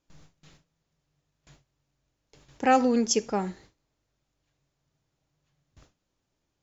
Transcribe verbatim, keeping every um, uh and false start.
про лунтика